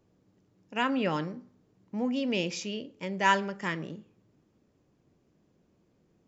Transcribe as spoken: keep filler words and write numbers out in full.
Ramyeon, Mugi Meshi and Dal Makhani